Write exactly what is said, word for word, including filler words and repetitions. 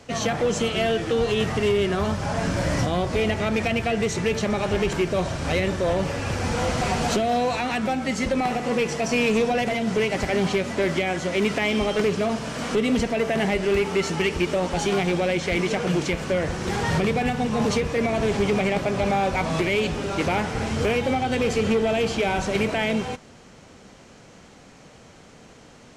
Siya po si L two E three, no? Okay, naka-mechanical disc brake siya mga katropics dito. Ayan po. So, ang advantage dito mga katropics, kasi hiwalay pa yung brake at saka yung shifter dyan. So, anytime mga katropics, no? Pwede mo siya palitan ng hydraulic disc brake dito kasi nga hiwalay siya, hindi siya combo shifter. Maliban lang kung combo shifter mga katropics, medyo mahirapan ka mag-upgrade, di ba? Pero ito mga katropics, hiwalay siya. So, anytime